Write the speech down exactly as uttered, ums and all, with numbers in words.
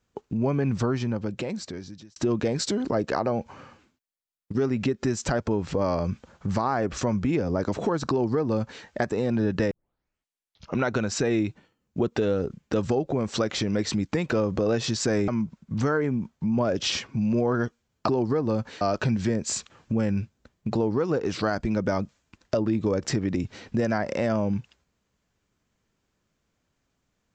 woman version of a gangster? Is it just still gangster? Like, I don't really get this type of um, vibe from Bia. Like, of course, Glorilla, at the end of the day, I'm not going to say what the, the vocal inflection makes me think of, but let's just say I'm very much more Glorilla uh, convinced when Glorilla is rapping about illegal activity than I am